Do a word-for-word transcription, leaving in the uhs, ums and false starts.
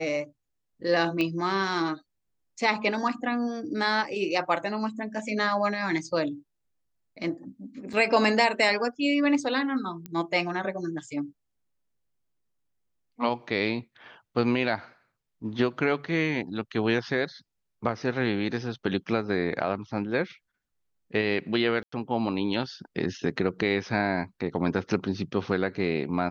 eh, las mismas, o sea, es que no muestran nada, y aparte no muestran casi nada bueno de Venezuela. En- recomendarte algo aquí venezolano, no, no tengo una recomendación. Ok, pues mira, yo creo que lo que voy a hacer va a ser revivir esas películas de Adam Sandler. Eh, voy a ver Son como niños. Este, creo que esa que comentaste al principio fue la que más